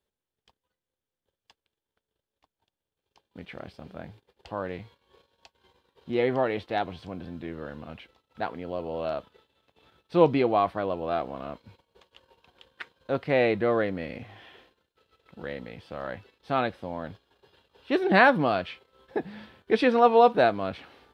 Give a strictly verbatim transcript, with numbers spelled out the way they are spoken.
Let me try something. Party. Yeah, we've already established this one doesn't do very much. Not when you level it up. So it'll be a while before I level that one up. Okay, Do-Re-Mi. Re-Mi, sorry. Sonic Thorn. She doesn't have much. Guess she doesn't level up that much.